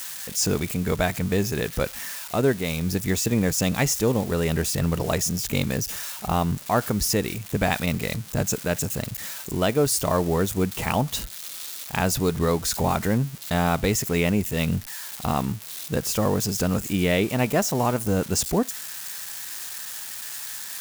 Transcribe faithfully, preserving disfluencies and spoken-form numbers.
so that we can go back and visit it. But other games, if you're sitting there saying, I still don't really understand what a licensed game is, um, Arkham City, the Batman game, that's a, that's a thing. Lego Star Wars would count, as would Rogue Squadron, uh, basically anything um, that Star Wars has done with E A, and I guess a lot of the, the sports.